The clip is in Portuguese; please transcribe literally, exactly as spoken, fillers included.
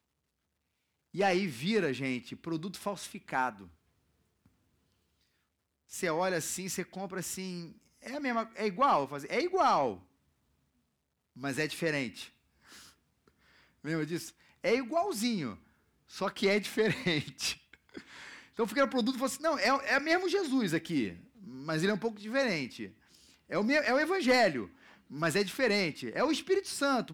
E aí vira, gente, produto falsificado. Você olha assim, você compra assim, é a mesma, é igual, é igual, mas é diferente. Lembra disso? É igualzinho, só que é diferente. Então fica no produto e fala assim, não, é, é o mesmo Jesus aqui, mas ele é um pouco diferente. É o, é o Evangelho, mas é diferente. É o Espírito Santo,